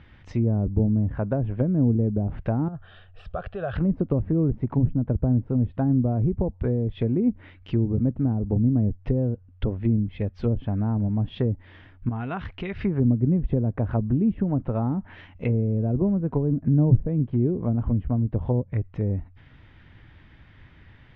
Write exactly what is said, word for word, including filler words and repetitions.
הוציאה אלבום חדש ומעולה בהפתעה. הספקתי להכניס אותו אפילו לסיכום שנת אלפיים עשרים ושתיים בהיפ-הופ שלי, כי הוא באמת מהאלבומים היותר טובים שיצאו השנה, ממש מהלך כיפי ומגניב שלה ככה בלי שום התראה. לאלבום הזה קוראים No Thank You, ואנחנו נשמע מתוכו את